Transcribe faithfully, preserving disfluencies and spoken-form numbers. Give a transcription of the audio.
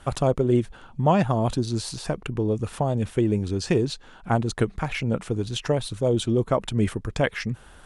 but I believe my heart is as susceptible of the finer feelings as his, and as compassionate for the distress of those who look up to me for protection.